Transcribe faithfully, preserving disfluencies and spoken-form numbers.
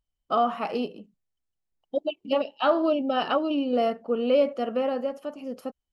اه حقيقي. اول جاب- اول ما اول كليه تربيه رياضيه اتفتحت اتفتحت